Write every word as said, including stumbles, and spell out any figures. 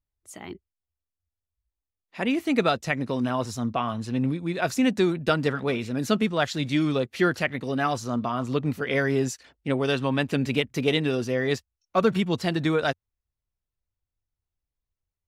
So. How do you think about technical analysis on bonds? I mean, we, we I've seen it do, done different ways. I mean, some people actually do like pure technical analysis on bonds, looking for areas, you know, where there's momentum to get to get into those areas. Other people tend to do it